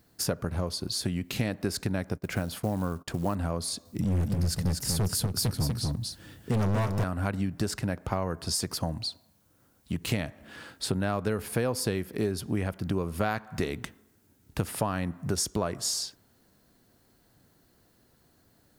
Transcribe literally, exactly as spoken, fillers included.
separate houses. So you can't disconnect at the transformer to one house. You have to disconnect to six, six, six, six homes. In a lockdown, how do you disconnect power to six homes? You can't. So now their fail-safe is we have to do a vac dig to find the splice.